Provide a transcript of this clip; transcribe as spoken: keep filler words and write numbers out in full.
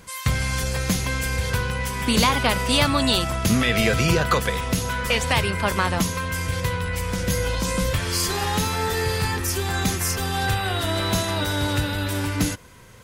Pilar García Muñiz. Mediodía COPE. Estar informado.